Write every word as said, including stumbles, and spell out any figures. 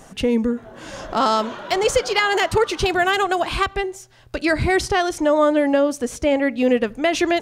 chamber. Um, and they sit you down in that torture chamber, and I don't know what happens, but your hairstylist no longer knows the standard unit of measurement.